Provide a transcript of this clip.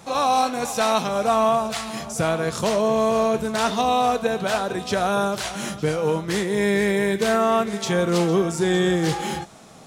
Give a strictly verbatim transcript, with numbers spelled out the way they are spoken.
بان صحرا سر خود نهاده بر کف به امید آن که روزی